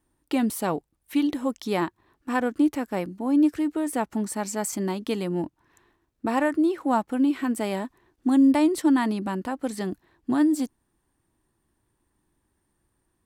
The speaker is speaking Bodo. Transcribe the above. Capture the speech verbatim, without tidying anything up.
गेम्सआव, फील्ड हकीया भारतनि थाखाय बयनिख्रुइबो जाफुंसार जासिन्नाय गेलेमु, भारतनि हौवाफोरनि हानजाया मोनदाइन सनानि बान्थाफोरजों मोन जि